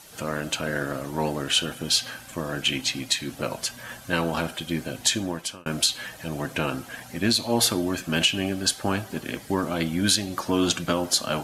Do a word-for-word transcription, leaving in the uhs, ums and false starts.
with our entire uh, roller surface for our G T two belt. Now we'll have to do that two more times and we're done. It is also worth mentioning at this point that if were I using closed belts, I